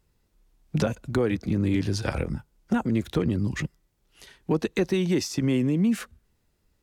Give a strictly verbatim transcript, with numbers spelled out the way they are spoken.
Да, говорит Нина Елизаровна, нам никто не нужен. Вот это и есть семейный миф,